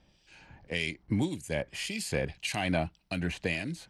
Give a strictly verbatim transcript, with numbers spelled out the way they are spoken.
a move that she said China understands.